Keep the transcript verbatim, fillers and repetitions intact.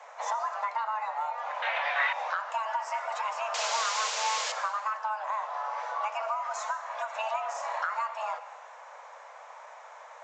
समझ घटा बड़े आपके अंदर से कुछ ऐसी चीजें आ जाती हैं, कलाकार तो है, लेकिन वो उस वक्त जो फीलिंग्स आ जाती हैं